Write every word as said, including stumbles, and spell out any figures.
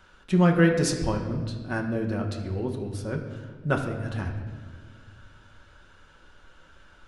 To my great disappointment, and no doubt to yours also, nothing had happened.